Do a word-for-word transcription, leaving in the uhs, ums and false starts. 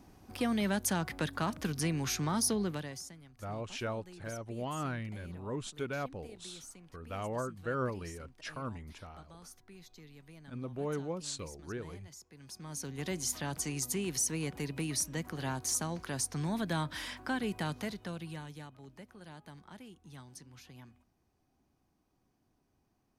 Jaunie vecāki par katru dzimušu mazuli varēs saņemt. Thou shalt have wine and roasted apples, for thou art verily a charming child. And the boy was so, really. Pirms mazuļa reģistrācijas dzīves vieta ir bijusi deklarēta Saulkrastu novadā, kā arī tā teritorijā jābūt deklarētam arī jaundzimušajam.